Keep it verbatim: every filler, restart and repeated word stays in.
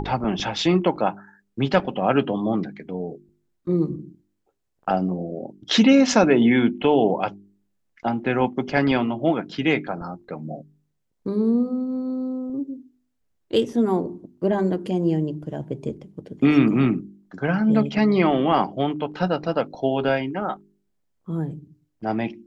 多分写真とか見たことあると思うんだけど、うん。あの、綺麗さで言うと、あアンテロープキャニオンの方が綺麗かなって思う。うーん。え、そのグランドキャニオンに比べてってことう。うですんか？うん。グランドキャニオンは本当ただただ広大なはい。なめ